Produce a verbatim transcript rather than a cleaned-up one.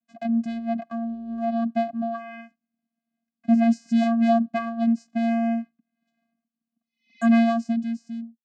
and do it a little bit more, cause I see a real balance there. And I also do see